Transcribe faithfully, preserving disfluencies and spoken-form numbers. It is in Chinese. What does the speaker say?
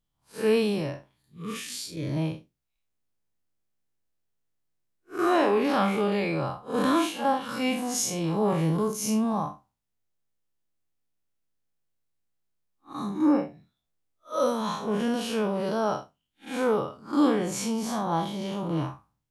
飞耶，血泪。对，我就想说这个，我当时在飞出血以后，我人都惊了。啊，对，呃，我真的是，我觉得就是个人倾向完全接受不了。